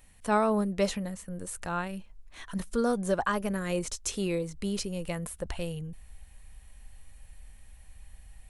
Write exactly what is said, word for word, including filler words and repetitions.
sorrow and bitterness in the sky, and floods of agonized tears beating against the pane.